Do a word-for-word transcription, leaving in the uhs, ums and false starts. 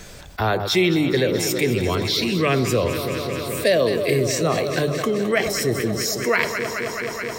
Uh, Julie, the little skinny one, she runs off. Phil is like aggressive and scrappy.